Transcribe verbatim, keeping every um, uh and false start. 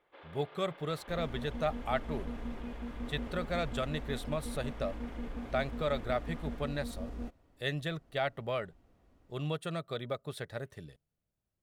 Booker ପୁରସ୍କାର ବିଜେତା Atwood, ଚିତ୍ରକାର ଜନି କ୍ରିସ୍‌ମସ୍ ସହିତ ତାଙ୍କର ଗ୍ରାଫିକ୍ ଉପନ୍ୟାସ ଏଞ୍ଜେଲ୍ କ୍ୟାଟବର୍ଡ ଉନ୍ମୋଚନ କରିବାକୁ ସେଠାରେ ଥିଲେ ।